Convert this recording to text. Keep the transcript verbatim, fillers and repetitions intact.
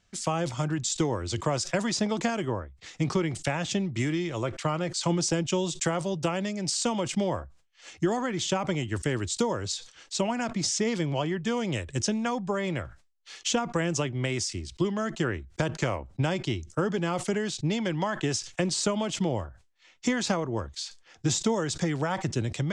five hundred stores across every single category, including fashion, beauty, electronics, home essentials, travel, dining, and so much more. You're already shopping at your favorite stores, so why not be saving while you're doing it? It's a no-brainer. Shop brands like Macy's, Bluemercury, Petco, Nike, Urban Outfitters, Neiman Marcus, and so much more. Here's how it works. The stores pay Rakuten a commission